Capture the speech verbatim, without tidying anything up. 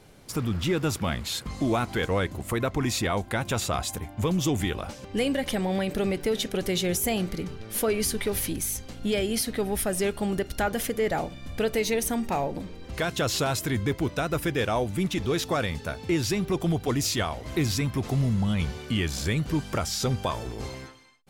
Do Dia das Mães. O ato heróico foi da policial Kátia Sastre. Vamos ouvi-la. Lembra que a mamãe prometeu te proteger sempre? Foi isso que eu fiz. E é isso que eu vou fazer como deputada federal. Proteger São Paulo. Kátia Sastre, deputada federal vinte e dois quarenta. Exemplo como policial, exemplo como mãe e exemplo para São Paulo.